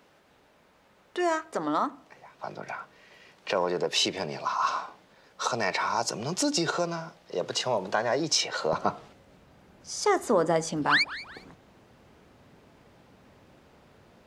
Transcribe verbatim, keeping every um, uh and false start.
对啊，怎么了？哎呀，范组长，这我就得批评你了啊！喝奶茶怎么能自己喝呢？也不请我们大家一起喝。下次我再请吧。